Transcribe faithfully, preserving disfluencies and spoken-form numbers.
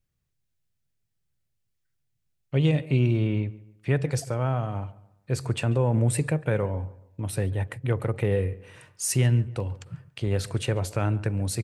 Oye, y fíjate que estaba escuchando música, pero no sé, ya que- yo creo que siento que ya escuché bastante música.